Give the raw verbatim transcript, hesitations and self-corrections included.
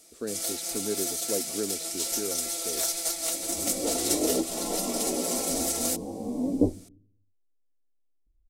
Francis permitted a slight grimace to appear on his face.